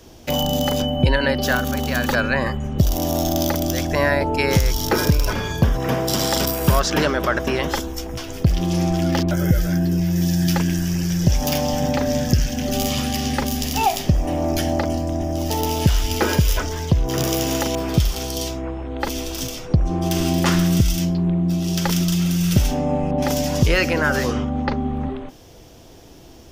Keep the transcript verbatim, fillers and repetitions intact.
इन्होंने चारपाई तैयार कर रहे हैं, देखते हैं कि कितनी कॉस्टली हमें पड़ती है। ये देखिए नाज़रीन,